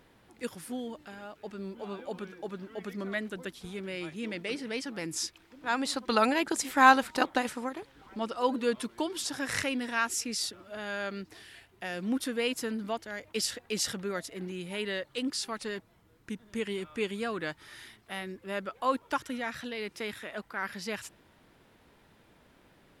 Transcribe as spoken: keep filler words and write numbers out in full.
uw gevoel uh, op, een, op, een, op, het, op, het, op het moment dat, dat je hiermee, hiermee bezig, bezig bent. Waarom is dat belangrijk dat die verhalen verteld blijven worden? Want ook de toekomstige generaties uh, uh, moeten weten wat er is, is gebeurd in die hele inktzwarte peri- periode. En we hebben ooit tachtig jaar geleden tegen elkaar gezegd...